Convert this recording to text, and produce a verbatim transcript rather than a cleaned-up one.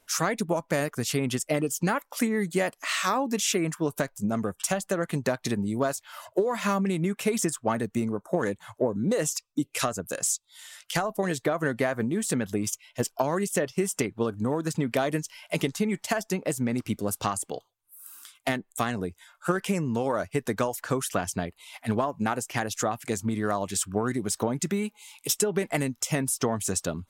tried to walk back the changes, and it's not clear yet how the change will affect the number of tests that are conducted in the U S or how many new cases wind up being reported or missed because of this. California's Governor Gavin Newsom, at least, has already said his state will ignore this new guidance and continue testing as many people as possible. And finally, Hurricane Laura hit the Gulf Coast last night, and while not as catastrophic as meteorologists worried it was going to be, it's still been an intense storm system.